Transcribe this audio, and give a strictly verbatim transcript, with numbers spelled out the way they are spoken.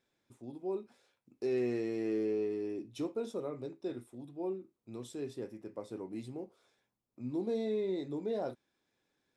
Fútbol, eh, yo personalmente el fútbol, no sé si a ti te pase lo mismo, no me, no me